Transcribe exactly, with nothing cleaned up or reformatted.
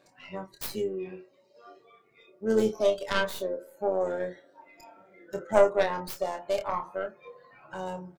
I have to really thank Asher for the programs that they offer. Um,